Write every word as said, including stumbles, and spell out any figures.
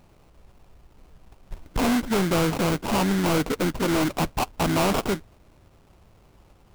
Paint windows are a common way to implement a, a master